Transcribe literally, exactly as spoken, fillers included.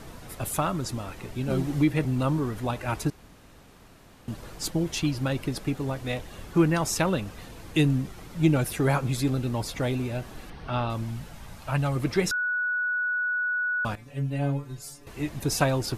a farmer's market. You know, mm. we've had a number of like artists, small cheese makers, people like that, who are now selling in, you know, throughout New Zealand and Australia. Um, I know of a dress line, and now is it, the sales have